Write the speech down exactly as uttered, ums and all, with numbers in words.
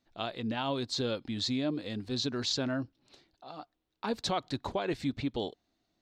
uh, and now it's a museum and visitor center. Uh, I've talked to quite a few people